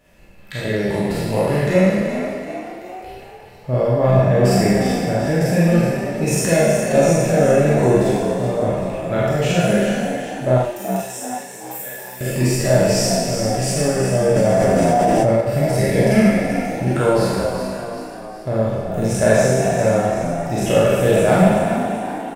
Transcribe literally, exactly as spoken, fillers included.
えー、ここuh, well, I was good. Uh, Thanksgiving, this guy doesn't have any good uh, nutrition, but this guy's uh, historified uh, Thanksgiving because uh, this guy said uh, destroyed the